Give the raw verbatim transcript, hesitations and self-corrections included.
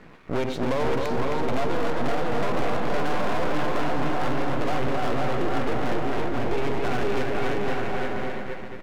which loads another